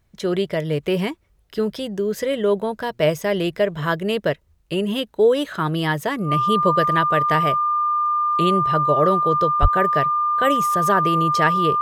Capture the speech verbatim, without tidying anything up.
चोरी कर लेते हैं क्योंकि दूसरे लोगों का पैसा लेकर भागने पर इन्हें कोई खामियाजा नहीं भुगतना पड़ता है। इन भगौड़ों को तो पकड़कर कड़ी सजा देनी चाहिए।